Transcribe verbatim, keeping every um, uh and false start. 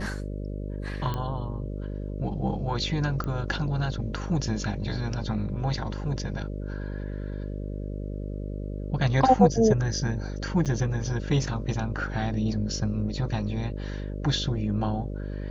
哦，我我我去那个看过那种兔子展，就是那种摸小兔子的。我感觉兔子真的是，兔子真的是非常非常可爱的一种生物，就感觉不输于猫。